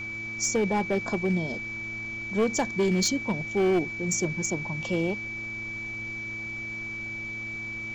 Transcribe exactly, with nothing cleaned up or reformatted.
โซดาไบคาร์บอเนตรู้จักดีในชื่อผงฟูเป็นส่วนผสมของเค้ก